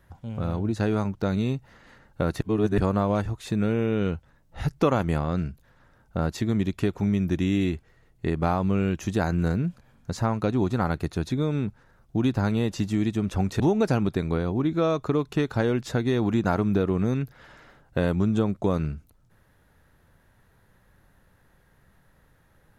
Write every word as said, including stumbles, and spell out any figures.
음. 어, 우리 자유한국당이 어, 제도에 대한 변화와 혁신을 했더라면 어, 지금 이렇게 국민들이 예, 마음을 주지 않는 상황까지 오진 않았겠죠. 지금 우리 당의 지지율이 좀 정체, 무언가 잘못된 거예요. 우리가 그렇게 가열차게 우리 나름대로는 에, 문정권